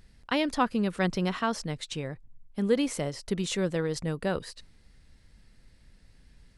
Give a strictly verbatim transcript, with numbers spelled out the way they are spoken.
I am talking of renting a house next year, and Liddy says to be sure there is no ghost.